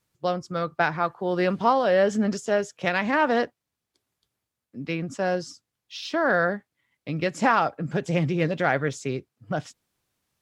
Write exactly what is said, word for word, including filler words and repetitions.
blowing smoke about how cool the Impala is, and then just says, "Can I have it?" And Dean says, "Sure," and gets out and puts Andy in the driver's seat. Left